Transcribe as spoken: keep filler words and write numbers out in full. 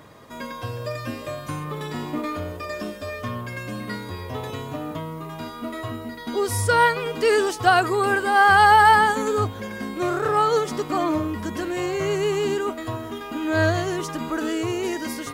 O sentido está guardado no rosto com que te miro, neste perdido